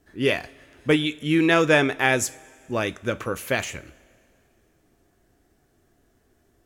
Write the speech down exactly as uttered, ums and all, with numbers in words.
Yeah. But you, you know them as, like, the profession.